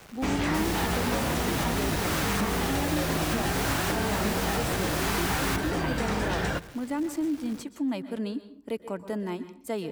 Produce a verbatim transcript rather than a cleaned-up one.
मोजांसिन दिन्थिफुंनायफोरनि रेकर्ड दोननाय जायो।